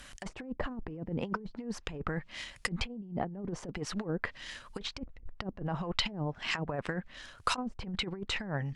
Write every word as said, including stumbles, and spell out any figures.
a stray copy of an English newspaper containing a notice of his work, which Dick picked up in a hotel, however, caused him to return.